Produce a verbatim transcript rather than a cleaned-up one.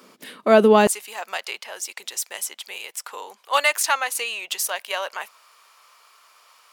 Or otherwise, if you have my details, you can just message me, it's cool. Or next time I see you, just like yell at my